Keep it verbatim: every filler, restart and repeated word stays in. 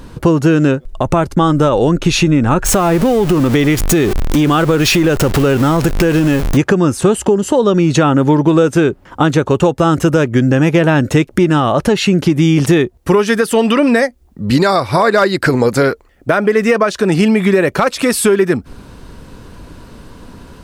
yapıldığını, apartmanda on kişinin hak sahibi olduğunu belirtti. İmar barışıyla tapularını aldıklarını, yıkımın söz konusu olamayacağını vurguladı. Ancak o toplantıda gündeme gelen tek bina Ataş'ınki değildi. Projede son durum ne? Bina hala yıkılmadı. Ben belediye başkanı Hilmi Güler'e kaç kez söyledim.